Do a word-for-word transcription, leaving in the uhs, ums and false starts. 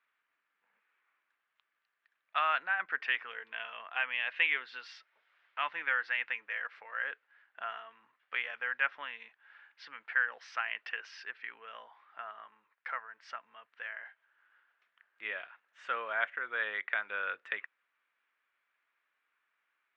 Uh, not in particular, no. I mean, I think it was just, I don't think there was anything there for it. Um, but yeah, there were definitely some Imperial scientists, if you will, um, covering something up there. Yeah, so after they kind of take